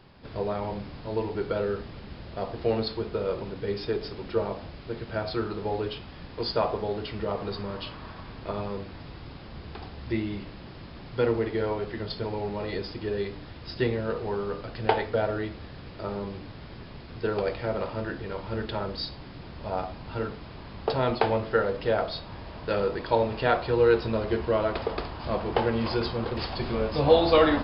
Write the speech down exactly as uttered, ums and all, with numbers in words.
allow them a little bit better uh, performance with the, when the bass hits. It'll drop the capacitor to the voltage. It'll stop the voltage from dropping as much. Um, the better way to go if you're going to spend a little more money is to get a Stinger or a Kinetic battery. Um, they're like having a hundred, you know, hundred times, uh, hundred times one farad caps. The, they call them the cap killer. It's another good product, uh, but we're going to use this one for this particular. The hole's already